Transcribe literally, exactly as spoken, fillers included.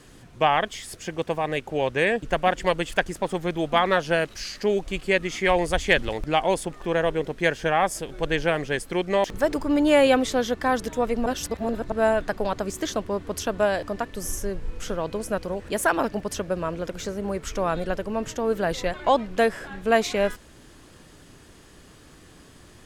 barć z przygotowanej kłody i ta barć ma być w taki sposób wydłubana, że pszczółki kiedyś ją zasiedlą. Dla osób, które robią to pierwszy raz, podejrzewam, że jest trudno. Według mnie, ja myślę, że każdy człowiek ma taką atawistyczną potrzebę kontaktu z przyrodą, z naturą. Ja sama taką potrzebę mam, dlatego się zajmuję pszczołami, dlatego mam pszczoły w lesie. Oddech w lesie.